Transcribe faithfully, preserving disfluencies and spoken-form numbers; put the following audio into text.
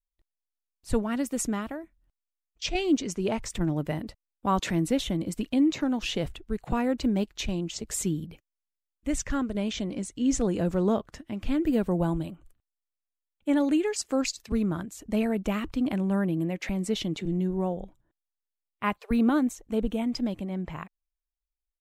So why does this matter? Change is the external event, while transition is the internal shift required to make change succeed. This combination is easily overlooked and can be overwhelming. In a leader's first three months, they are adapting and learning in their transition to a new role. At three months, they begin to make an impact.